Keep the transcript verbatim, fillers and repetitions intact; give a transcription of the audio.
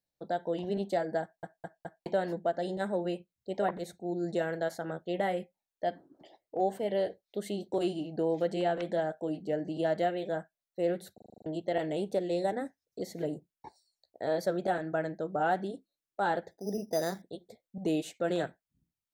ਤਾਂ ਕੋਈ ਵੀ ਨਹੀਂ ਚੱਲਦਾ। ਤੁਹਾਨੂੰ ਪਤਾ ਹੀ ਨਾ ਹੋਵੇ ਕਿ ਤੁਹਾਡੇ ਸਕੂਲ ਜਾਣ ਦਾ ਸਮਾਂ ਕਿਹੜਾ ਹੈ, ਤਾਂ ਉਹ ਫਿਰ ਤੁਸੀਂ ਕੋਈ ਦੋ ਵਜੇ ਆਵੇਗਾ, ਕੋਈ ਜਲਦੀ ਆ ਜਾਵੇਗਾ, ਫਿਰ ਚੰਗੀ ਤਰ੍ਹਾਂ ਨਹੀਂ ਚੱਲੇਗਾ ਨਾ। ਇਸ ਲਈ ਸੰਵਿਧਾਨ ਬਣਨ ਤੋਂ ਬਾਅਦ ਹੀ ਭਾਰਤ ਪੂਰੀ ਤਰ੍ਹਾਂ ਇੱਕ ਦੇਸ਼ ਬਣਿਆ।